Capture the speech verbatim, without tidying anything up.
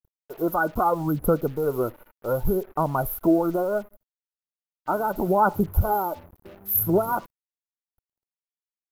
if I probably took a bit of a, a hit on my score there, I got to watch a cat slap